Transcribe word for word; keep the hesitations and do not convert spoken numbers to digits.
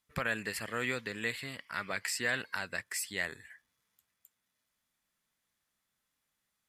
Para el desarrollo del eje abaxial-adaxial.